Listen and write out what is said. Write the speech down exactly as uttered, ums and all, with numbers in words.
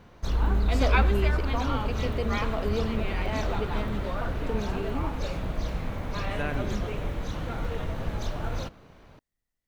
Sợ gì sẽ có một cái cái tên tên gọi riêng mà người ta ở Việt Nam chung ý.